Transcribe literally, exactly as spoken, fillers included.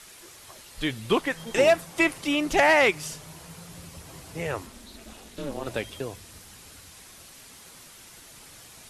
Dude, look at... They have fifteen tags! Damn. I wanted that kill.